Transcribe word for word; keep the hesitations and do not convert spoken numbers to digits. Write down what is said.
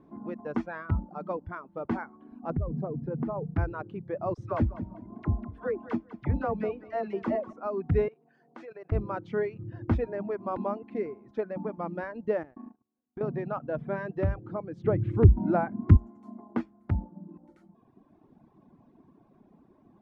with the sound. I go pound for pound. I go toe to toe and I keep it oh so free. You know me, L E X O D. Chilling in my tree, chilling with my monkeys, chilling with my man Dan. Building up the fan dam, coming straight through like